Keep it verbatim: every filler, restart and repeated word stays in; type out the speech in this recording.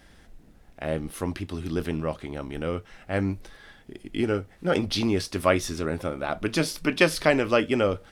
um, from people who live in Rockingham, you know. Um, you know, not ingenious devices or anything like that, but just, but just kind of like, you know,